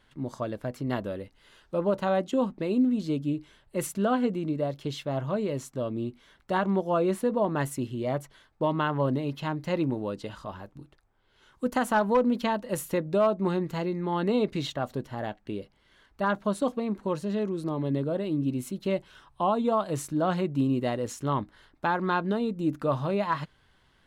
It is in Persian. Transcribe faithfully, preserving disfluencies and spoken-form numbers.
مخالفتی نداره و با توجه به این ویژگی اصلاح دینی در کشورهای اسلامی در مقایسه با مسیحیت با موانع کمتری مواجه خواهد بود. او تصور می‌کرد استبداد مهمترین مانع پیشرفت و ترقیه. در پاسخ به این پرسش روزنامه‌نگار انگلیسی که آیا اصلاح دینی در اسلام بر مبنای دیدگاه‌های اح...